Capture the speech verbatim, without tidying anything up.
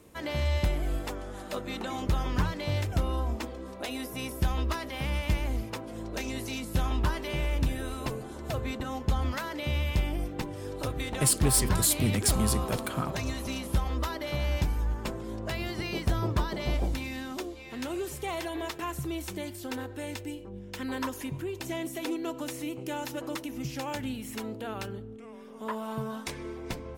Hope you don't come running home when you see somebody, when you see somebody new. Hope you don't come running. Hope you don't exclusive to spin x music dot com. When you see somebody, when you see somebody new. I know you scared of my past mistakes, so my baby. And I know if you pretend, say you no go see girls, we go give you shorties and darling. Oh, oh, oh.